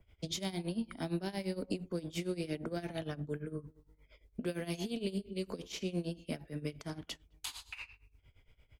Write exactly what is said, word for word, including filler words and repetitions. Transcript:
kijani ambayo ipo juu ya duara la buluu. Duara hili liko chini ya pembe tatu.